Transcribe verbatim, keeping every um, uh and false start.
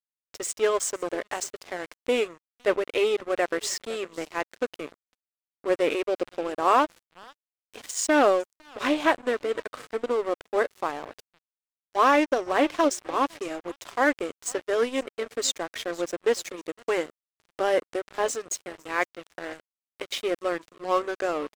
to steal some other esoteric thing that would aid whatever scheme they had cooking. Were they able to pull it off? If so, why hadn't there been a criminal report filed? Why the Lighthouse Mafia would target civilian infrastructure was a mystery to Quinn, but their presence here nagged at her, and she had learned long ago